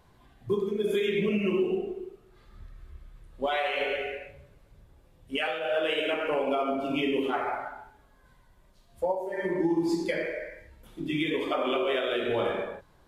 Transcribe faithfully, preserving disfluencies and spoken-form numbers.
bëgg na sëy mën na ko waaye yàlla da lay nattoo nga am jigéenu xar foo fekk góoru si ket jigéenu xar la ko yàlla lay boole